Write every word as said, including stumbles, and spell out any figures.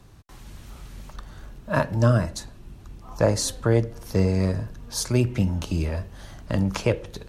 At night, they spread their sleeping gear and kept